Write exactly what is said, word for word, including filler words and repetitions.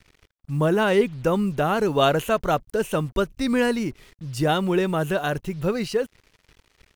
मला एक दमदार वारसाप्राप्त संपत्ती मिळाली ज्यामुळे माझं आर्थिक भविष्य